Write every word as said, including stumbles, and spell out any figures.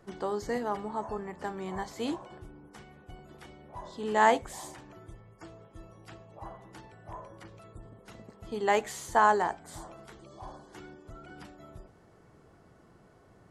Entonces vamos a poner también así. He likes. He likes salads.